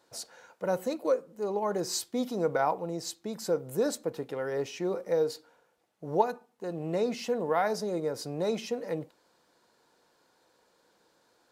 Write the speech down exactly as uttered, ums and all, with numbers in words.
But I think what the Lord is speaking about when he speaks of this particular issue is what the nation rising against nation and